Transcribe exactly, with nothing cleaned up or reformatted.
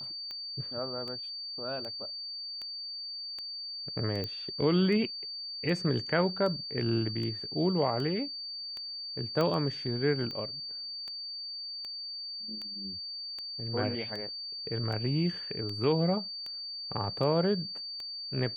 يلا يا باشا سؤالك بقى. ماشي، قول لي اسم الكوكب اللي بيقولوا عليه التوأم الشرير للأرض. مم. قول لي المريخ حاجات. المريخ، الزهرة، عطارد، نبتون.